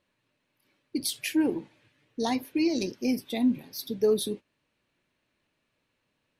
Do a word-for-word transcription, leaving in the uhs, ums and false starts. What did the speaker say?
It's true, life really is generous to those who